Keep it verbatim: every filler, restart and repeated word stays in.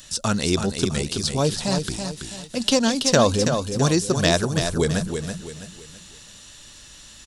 is unable, unable to make his, make wife, his happy. wife happy. And can I, and can tell, I him tell him what is the matter with women? women?